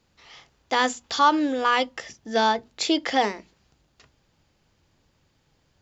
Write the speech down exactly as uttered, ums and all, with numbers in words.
Does Tom like the chicken?